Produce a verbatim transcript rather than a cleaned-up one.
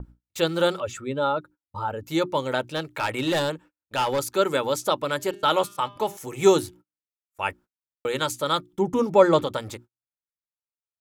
चंद्रन अश्विनाक भारतीय पंगडांतल्यान काडिल्ल्यान गावस्कर वेवस्थापनाचेर जालो सामको फुर्योज. फाटल्यान पळयनासतना तुटून पडलो तो तांचे